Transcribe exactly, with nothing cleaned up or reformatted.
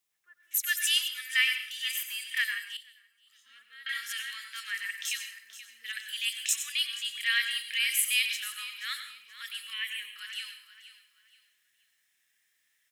Spărțiți online piesnin kalani नजर बन्दमा राख्यो र electronic निगरानी ब्रेसलेट लगाउन अनिवार्य गर्यो।